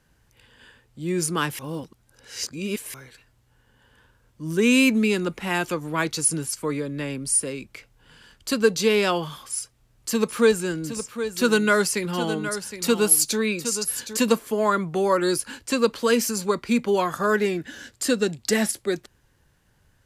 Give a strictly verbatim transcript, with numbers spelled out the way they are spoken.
Use my full Lord. Lead me in the path of righteousness for your name's sake. To the jails, to the prisons, to the, prisons, to the nursing homes, to the, nursing to, homes the streets, to the streets, to the foreign borders, to the places where people are hurting, to the desperate.